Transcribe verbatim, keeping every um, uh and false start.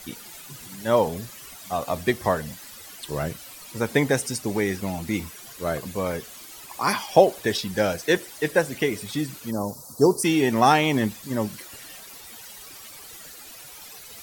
no, a, a big part of me. Right. Because I think that's just the way it's going to be. Right. But I hope that she does. If if that's the case, if she's, you know, guilty and lying and, you know,